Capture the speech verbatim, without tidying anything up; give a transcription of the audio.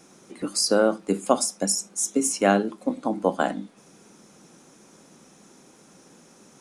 Précurseur des forces spéciales contemporaines.